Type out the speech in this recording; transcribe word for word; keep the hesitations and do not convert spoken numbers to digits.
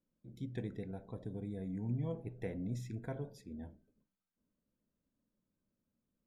I titoli della categoria junior e tennis in carrozzina.